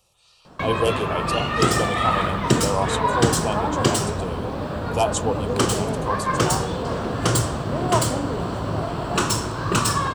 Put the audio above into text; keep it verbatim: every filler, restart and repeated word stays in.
a regulator is going to come in and there are some core standards you have to do. That's what you really have to concentrate on.